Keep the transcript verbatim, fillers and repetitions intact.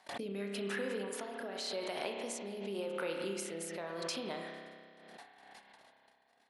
The American Proving Likewise show that A P I S may be of great use in scarlatina.